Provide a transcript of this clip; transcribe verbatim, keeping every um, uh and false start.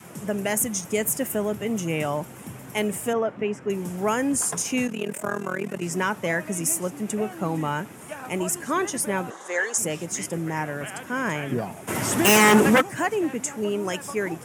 the message gets to Philip in jail, and Philip basically runs to the infirmary, but he's not there because he slipped into a coma, and he's conscious now, but very sick. It's just a matter of time. Yeah. And we're cutting between, like, here in